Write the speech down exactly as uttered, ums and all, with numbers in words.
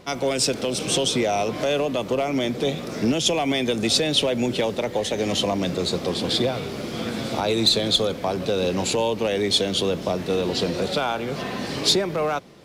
Con el sector social, pero naturalmente no es solamente el disenso, hay muchas otras cosas que no solamente el sector social. Hay disenso de parte de nosotros, hay disenso de parte de los empresarios. Siempre habrá